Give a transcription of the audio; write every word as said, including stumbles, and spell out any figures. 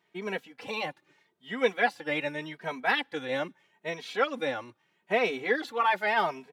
even if you can't, you investigate and then you come back to them and show them, hey, here's what I found